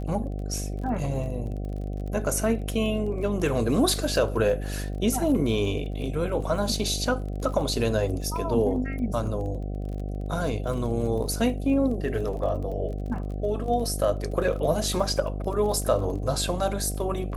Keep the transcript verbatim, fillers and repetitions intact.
もえー、なんか最近読んでる本で、もしかしたらこれ以前にいろいろお話ししちゃったかもしれないんですけああ、全ど、然いいですよ。あの、はい、あの、最近読んでるのが、あの、はい。ポール・オースターっていう、これお話ししましたポール・オースターのナショナルストーリーブ